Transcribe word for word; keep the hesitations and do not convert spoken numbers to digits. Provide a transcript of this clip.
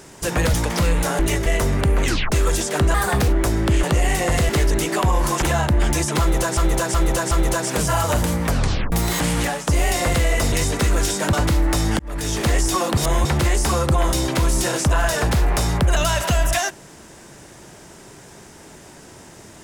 Заберет котлы на небе. Ты хочешь скандала? Нету никого хуже я. Ты сама мне так, сам не так, сам не так, сам не так сказала. Я здесь, если ты хочешь скандал. Покажи весь свой гон, весь свой гон, пусть все растает. Давай встань, скандал.